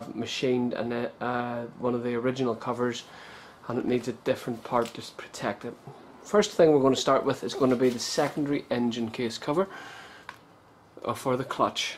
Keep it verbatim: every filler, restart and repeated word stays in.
machined and uh, one of the original covers, and it needs a different part to protect it. First thing we're going to start with is going to be the secondary engine case cover for the clutch.